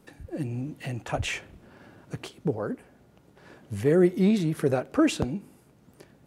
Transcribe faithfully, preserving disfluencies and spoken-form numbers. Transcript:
and, and touch a keyboard, very easy for that person